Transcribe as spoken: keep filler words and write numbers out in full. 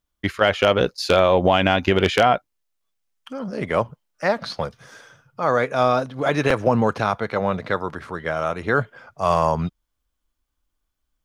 refresh of it. So why not give it a shot? Oh, there you go. Excellent. All right. Uh, I did have one more topic I wanted to cover before we got out of here. Um,